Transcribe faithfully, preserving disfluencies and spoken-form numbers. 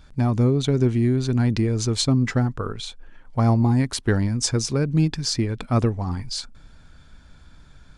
Now those are the views and ideas of some trappers, while my experience has led me to see it otherwise.